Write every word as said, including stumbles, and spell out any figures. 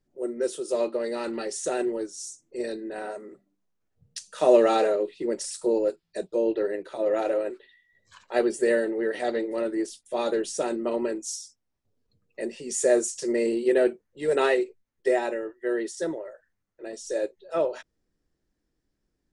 when this was all going on, my son was in um, Colorado. He went to school at, at Boulder in Colorado, and I was there, and we were having one of these father-son moments. And he says to me, you know, you and I, Dad, are very similar. And I said, oh,